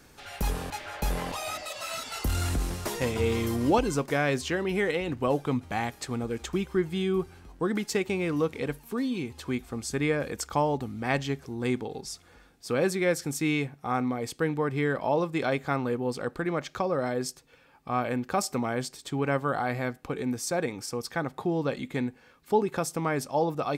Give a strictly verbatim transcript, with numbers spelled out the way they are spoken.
Hey, what is up guys, Jeremy here and welcome back to another tweak review. We're going to be taking a look at a free tweak from Cydia. It's called Magic Labels. So as you guys can see on my springboard here, all of the icon labels are pretty much colorized uh, and customized to whatever I have put in the settings. So it's kind of cool that you can fully customize all of the